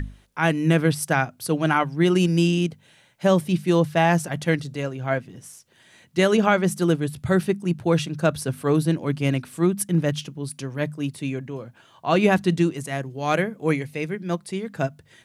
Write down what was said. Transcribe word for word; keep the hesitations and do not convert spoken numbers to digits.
I never stop. So when I really need healthy fuel fast, I turn to Daily Harvest. Daily Harvest delivers perfectly portioned cups of frozen organic fruits and vegetables directly to your door. All you have to do is add water or your favorite milk to your cup,